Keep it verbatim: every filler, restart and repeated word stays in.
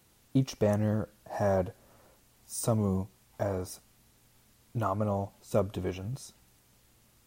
Each banner had samu as nominal subdivisions.